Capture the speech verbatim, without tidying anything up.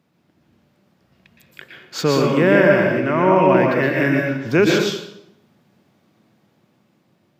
So yeah, you know, like, and, and this